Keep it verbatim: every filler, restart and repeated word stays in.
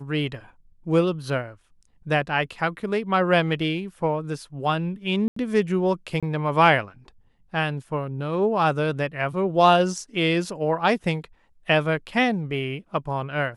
reader will observe that I calculate my remedy for this one individual kingdom of Ireland, and for no other that ever was, is, or I think ever can be upon earth.